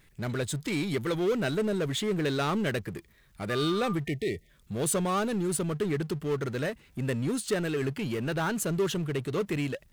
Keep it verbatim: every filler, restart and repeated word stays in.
நம்மள சுத்தி எவ்வளவோ நல்ல நல்ல விஷயங்கள் எல்லாம் நடக்குது, அதெல்லாம் விட்டுட்டு மோசமான நியூஸ மட்டும் எடுத்து போடுறதுல இந்த நியூஸ் சேனல்களுக்கு என்னதான் சந்தோஷம் கிடைக்குதோ தெரியல.